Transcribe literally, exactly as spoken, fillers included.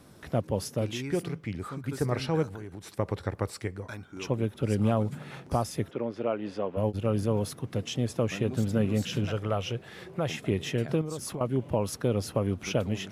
postać. Piotr Pilch, wicemarszałek województwa podkarpackiego. Człowiek, który miał pasję, którą zrealizował, zrealizował skutecznie, stał się jednym z największych żeglarzy na świecie. Tym rozsławił Polskę, rozsławił Przemyśl.